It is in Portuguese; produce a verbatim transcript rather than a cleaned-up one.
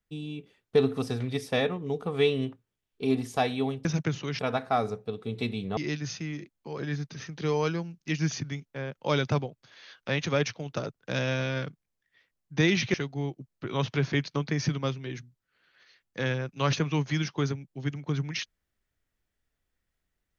e, pelo que vocês me disseram, nunca vem ele sair ou Essa pessoa entrar da casa, pelo que eu entendi, não? e eles se, eles se entreolham e eles decidem, é, olha, tá bom, a gente vai te contar. É, desde que chegou o pre- nosso prefeito não tem sido mais o mesmo. É, nós temos ouvido coisas, ouvido coisas muito